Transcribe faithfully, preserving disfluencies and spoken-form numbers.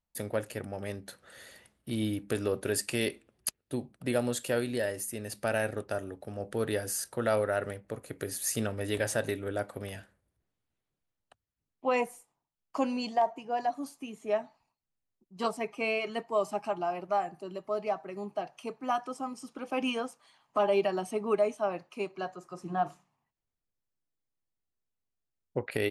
en cualquier momento. Y pues lo otro es que tú, digamos, qué habilidades tienes para derrotarlo, cómo podrías colaborarme, porque pues si no me llega a salir lo de la comida. Pues con mi látigo de la justicia, yo sé que le puedo sacar la verdad, entonces le podría preguntar qué platos son sus preferidos para ir a la segura y saber qué platos cocinar. Ok,